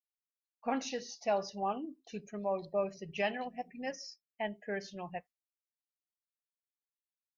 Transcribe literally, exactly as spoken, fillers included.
Conscience tells one to promote both the general happiness and personal happiness.